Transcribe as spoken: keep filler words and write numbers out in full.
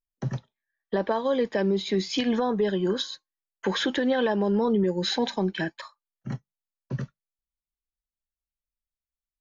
La parole est à Monsieur Sylvain Berrios, pour soutenir l'amendement numéro cent trente-quatre.